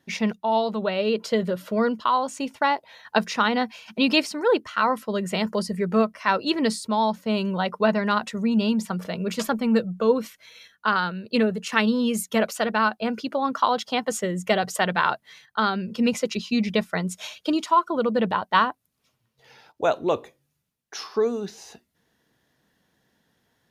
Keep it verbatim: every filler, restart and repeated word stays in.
all the way to the foreign policy threat of China. And you gave some really powerful examples of your book, how even a small thing like whether or not to rename something, which is something that both, um, you know, the Chinese get upset about and people on college campuses get upset about, um, can make such a huge difference. Can you talk a little bit about that? Well, look, truth